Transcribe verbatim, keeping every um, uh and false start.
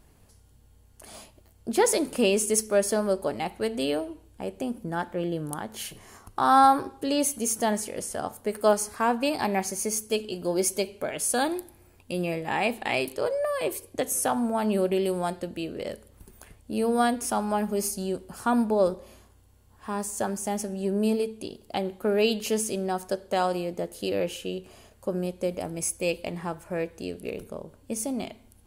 Just in case this person will connect with you, I think not really much. Um, please distance yourself, because having a narcissistic, egoistic person in your life, I don't know if that's someone you really want to be with. You want someone who's you, humble, has some sense of humility, and courageous enough to tell you that he or she committed a mistake and have hurt you, Virgo. Isn't it?